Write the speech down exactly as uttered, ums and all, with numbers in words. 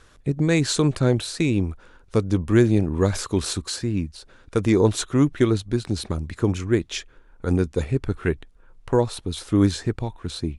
It may sometimes seem that the brilliant rascal succeeds, that the unscrupulous businessman becomes rich, and that the hypocrite prospers through his hypocrisy.